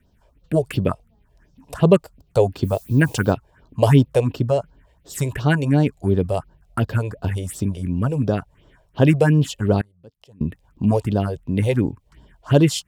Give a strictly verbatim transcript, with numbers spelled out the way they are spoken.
ꯄꯣꯛꯈꯤꯕ, ꯊꯕꯛ ꯇꯧꯈꯤꯕ ꯅꯠꯇ꯭ꯔꯒ ꯃꯍꯩ ꯇꯝꯈꯤꯕ ꯁꯤꯡꯊꯥꯅꯤꯡꯉꯥꯏ ꯑꯣꯏꯔꯕ ꯑꯈꯪ ꯑꯍꯩꯁꯤꯡꯒꯤ ꯃꯅꯨꯡꯗ ꯍꯔꯤꯕꯟꯁ ꯔꯥꯏ ꯕच्ꯆꯟ, ꯃꯣꯇꯤꯂꯥꯜ ꯅꯦꯍꯔꯨ, ꯍꯔꯤꯁ